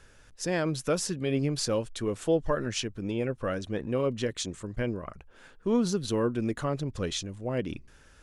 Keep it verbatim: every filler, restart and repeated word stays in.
Sams, thus admitting himself to a full partnership in the enterprise, met no objection from Penrod, who was absorbed in the contemplation of Whitey.